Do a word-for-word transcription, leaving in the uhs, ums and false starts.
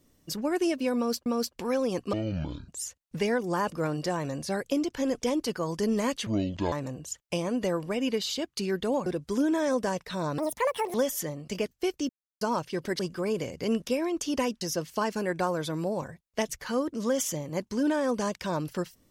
worthy of your most, most brilliant moments. Their lab-grown diamonds are independent, identical to natural diamonds, and they're ready to ship to your door. Go to Blue Nile dot com and use promo code LISTEN to get fifty dollars off your purchase graded and guaranteed items of five hundred dollars or more. That's code LISTEN at Blue Nile dot com for